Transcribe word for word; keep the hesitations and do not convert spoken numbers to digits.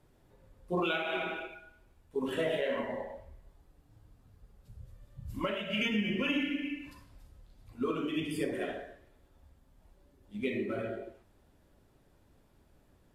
pour lan pour xeexee ma ko ma ni jigéen ñu bëri loolu mi ngi ci seen xel jigéen ñu bëri